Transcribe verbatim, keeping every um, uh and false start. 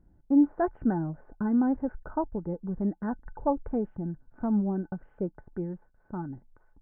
In such mouths I might have coupled it with an apt quotation from one of Shakespeare's sonnets.